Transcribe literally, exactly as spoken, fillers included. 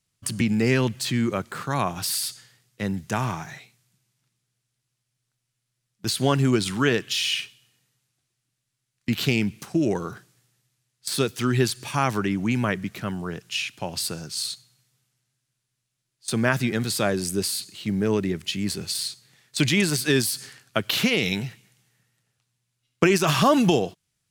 to be nailed to a cross and die. This one who was rich became poor so that through his poverty we might become rich, Paul says. So Matthew emphasizes this humility of Jesus. So Jesus is a king, but he's a humble